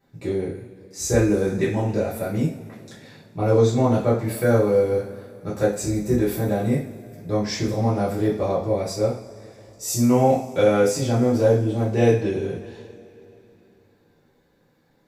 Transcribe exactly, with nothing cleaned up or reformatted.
que celle des membres de la famille. Malheureusement, on n'a pas pu faire euh, notre activité de fin d'année, donc je suis vraiment navré par rapport à ça. Sinon, euh, si jamais vous avez besoin d'aide, euh,